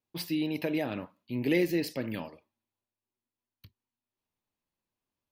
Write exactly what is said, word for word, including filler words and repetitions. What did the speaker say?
in italiano, inglese e spagnolo.